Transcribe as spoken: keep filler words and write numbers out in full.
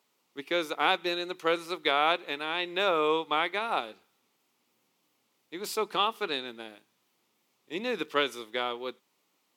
because I've been in the presence of God and I know my God. He was so confident in that. He knew the presence of God would